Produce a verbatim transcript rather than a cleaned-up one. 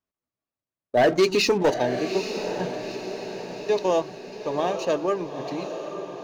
بعد یکیشون با خنده گفت آقا شما هم شلوار می‌پوشید؟